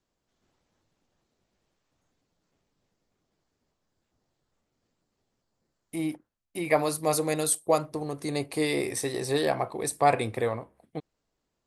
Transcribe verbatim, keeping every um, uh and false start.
Y, y digamos más o menos cuánto uno tiene que, se, se llama como sparring, creo, ¿no?